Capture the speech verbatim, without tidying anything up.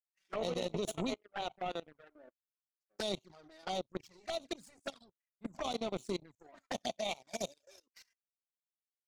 And then this week wrap on it. Thank you, my man. I appreciate it. You guys are going to see something you've probably never seen before.